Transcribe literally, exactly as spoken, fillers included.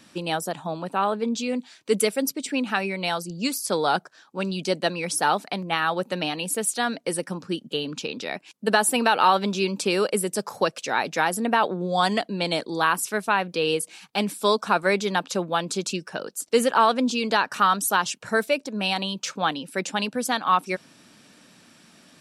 nails at home with Olive and June, the difference between how your nails used to look when you did them yourself and now with the Mani system is a complete game changer. The best thing about Olive and June too is it's a quick dry. It dries in about one minute, lasts for five days, and full coverage in up to one to two coats. Visit oliveandjune.com slash perfect Mani twenty for twenty percent off your